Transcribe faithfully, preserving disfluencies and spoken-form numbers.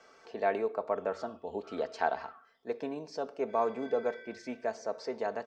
खिलाड़ियों का प्रदर्शन बहुत ही अच्छा रहा। लेकिन इन सब के बावजूद अगर कृषि का सबसे ज़्यादा